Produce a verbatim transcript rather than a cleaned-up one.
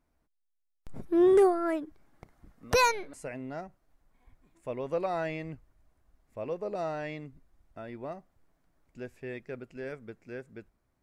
Nine. Ten. عنا follow the line. follow the line. أيوة. بتلف هيك بتلف بتلف بت